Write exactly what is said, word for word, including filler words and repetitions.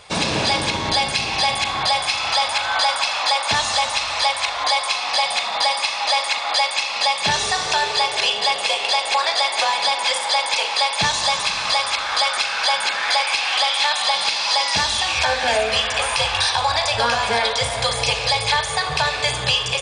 Okay. Locked in.